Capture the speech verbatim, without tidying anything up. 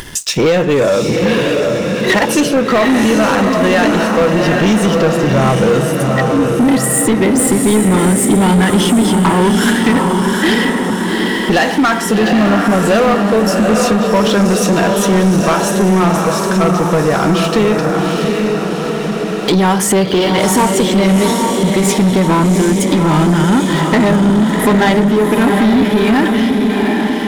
Mysterien. Herzlich willkommen, liebe Andrea. Ich freue mich riesig, dass du da bist. Merci, merci vielmals, Ivana. Ich mich auch. Vielleicht magst du dich mal noch mal selber kurz ein bisschen vorstellen, ein bisschen erzählen, was du machst, was gerade so bei dir ansteht. Ja, sehr gerne. Es hat sich nämlich ein bisschen gewandelt, Ivana, ähm, von meiner Biografie her.